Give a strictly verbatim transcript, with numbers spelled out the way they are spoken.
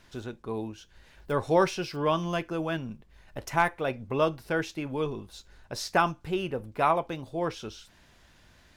as it goes. Their horses run like the wind, attack like bloodthirsty wolves, a stampede of galloping horses.